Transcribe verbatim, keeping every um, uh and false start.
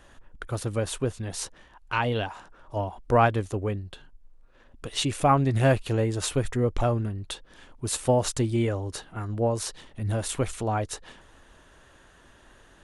because of her swiftness, Ayla, or Bride of the Wind. But she found in Hercules a swifter opponent, was forced to yield, and was, in her swift flight,